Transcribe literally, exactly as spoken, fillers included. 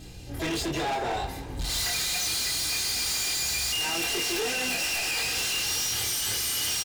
Finish the job off. Now let's get to